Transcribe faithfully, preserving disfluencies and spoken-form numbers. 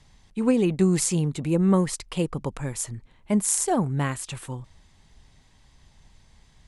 You really do seem to be a most capable person, and so masterful.